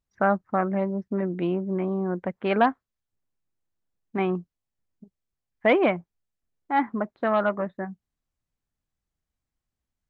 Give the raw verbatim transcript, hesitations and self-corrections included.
सा फल है जिसमें बीज नहीं होता, केला? नहीं। सही है। एह, बच्चों वाला क्वेश्चन।